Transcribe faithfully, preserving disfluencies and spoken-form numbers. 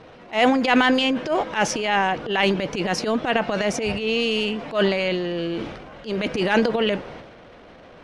Es un llamamiento hacia la investigación para poder seguir con el, investigando con el